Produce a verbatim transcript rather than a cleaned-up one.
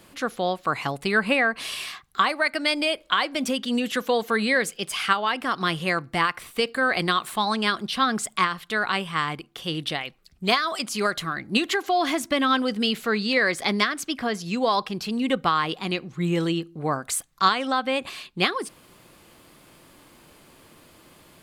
Nutrafol for healthier hair. I recommend it. I've been taking Nutrafol for years. It's how I got my hair back thicker and not falling out in chunks after I had K J. Now it's your turn. Nutrafol has been on with me for years, and that's because you all continue to buy, and it really works. I love it. Now it's